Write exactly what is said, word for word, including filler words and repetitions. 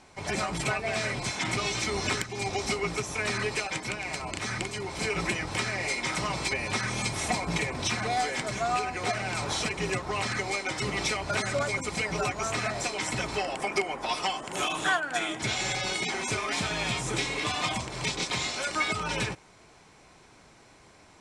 No two people will do it the same. You got down when you appear to be in pain, pumping, funkin', jumping, dig around, shaking your rump, and when the doodle jump down, points a finger like a step, tell him step off. I'm doing the hump. The Humpty Dance. Use your hands to the hump.